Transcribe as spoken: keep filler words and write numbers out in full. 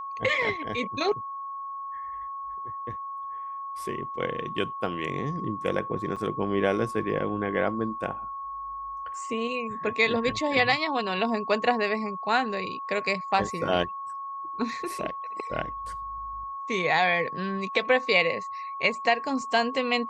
¿Y tú? Sí, pues yo también, ¿eh? Limpiar la cocina solo con mirarla sería una gran ventaja. Sí, porque los bichos y arañas, bueno, los encuentras de vez en cuando y creo que es fácil de... Exacto, exacto, exacto. Sí, a ver, mm, ¿y qué prefieres? ¿Estar constantemente